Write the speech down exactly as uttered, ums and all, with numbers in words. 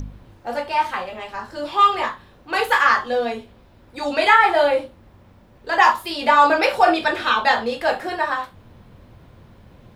เราจะแก้ไขยังไงคะคือห้องเนี่ยไม่สะอาดเลยอยู่ไม่ได้เลยระดับสี่ดาวมันไม่ควรมีปัญหาแบบนี้เกิดขึ้นนะคะ